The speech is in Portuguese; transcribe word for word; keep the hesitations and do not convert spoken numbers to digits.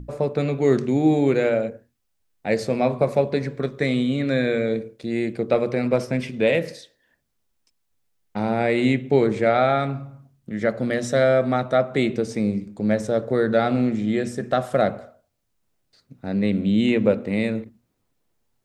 faltando gordura, aí somava com a falta de proteína, que, que eu tava tendo bastante déficit. Aí, pô, já já começa a matar peito, assim, começa a acordar num dia você tá fraco, anemia batendo.